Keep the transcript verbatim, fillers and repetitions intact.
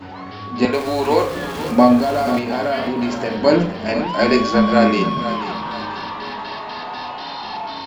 Jalabur Road, Mangala Vihara Buddhist Temple, and Alexandra Lane.